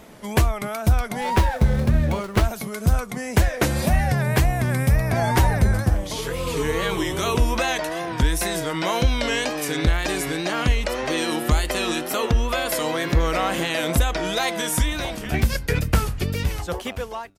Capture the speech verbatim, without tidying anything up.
You wanna hug me? What rhymes with hug me? Here we go back. This is the moment. Tonight is the night. We'll fight till it's over. So we put our hands up like the ceiling. So keep it locked.